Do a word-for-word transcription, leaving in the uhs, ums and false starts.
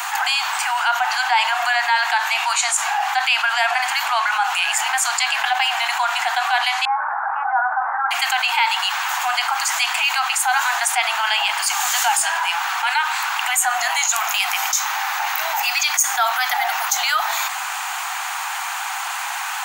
थोड़ी अपन जो डायग्राम वगैरह नाल करते हैं क्वेश्चंस तो टेबल वगैरह बनाने थोड़ी प्रॉब्लम आती है, इसलिए मैं सोचा कि पहले मैं इंडियन इकोनॉमी खत्म कर लेते हैं कि ज़्यादा समझ तो है नहीं। हम देखो तुम देखा ही टॉपिक सारा अंडरस्टैंडिंग वाला ही है, तुम खुद कर सकते हो है ना, एक बार समझने की जरूरत है। ये भी जो किसी डाउट हो तो मैंने पूछ लियो।